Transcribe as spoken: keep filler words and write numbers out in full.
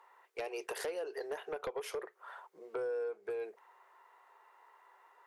يعني تخيل ان احنا كبشر ب... ب...